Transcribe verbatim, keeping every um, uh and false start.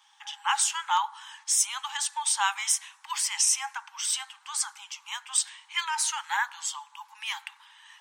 nacional, sendo responsáveis por sessenta por cento dos atendimentos relacionados ao documento.